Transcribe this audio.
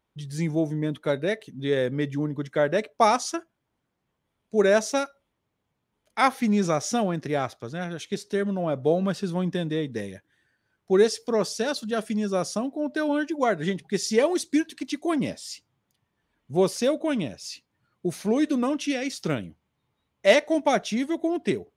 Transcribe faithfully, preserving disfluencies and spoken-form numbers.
de desenvolvimento Kardec, de, é, mediúnico de Kardec, passa por essa afinização, entre aspas, né? Acho que esse termo não é bom, mas vocês vão entender a ideia. Por esse processo de afinização com o teu anjo de guarda. Gente, porque se é um espírito que te conhece, você o conhece, o fluido não te é estranho, é compatível com o teu,